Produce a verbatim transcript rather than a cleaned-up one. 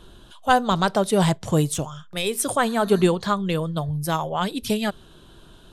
后来妈妈到最后还不会抓，每一次换药就流汤流脓，你知道，我要一天要